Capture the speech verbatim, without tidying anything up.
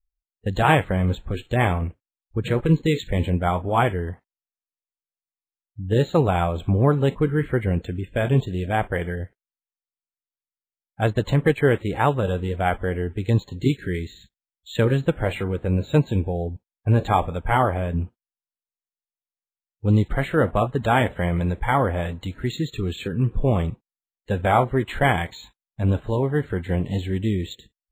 The diaphragm is pushed down, which opens the expansion valve wider. This allows more liquid refrigerant to be fed into the evaporator. As the temperature at the outlet of the evaporator begins to decrease, so does the pressure within the sensing bulb and the top of the power head. When the pressure above the diaphragm in the power head decreases to a certain point, the valve retracts and the flow of refrigerant is reduced,